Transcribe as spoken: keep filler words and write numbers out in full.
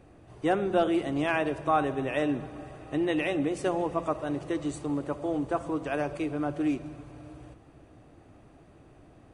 ينبغي أن يعرف طالب العلم أن العلم ليس هو فقط أنك تجلس ثم تقوم تخرج على كيفما تريد،